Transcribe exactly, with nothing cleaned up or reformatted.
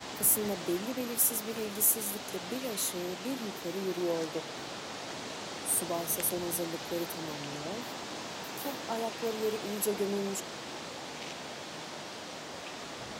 Kafasında belli belirsiz bir ilgisizlikle bir aşağı bir yukarı yürüyordu. Subay ise son hazırlıkları tamamlıyor, tam ayakları yere iyice gömülmüş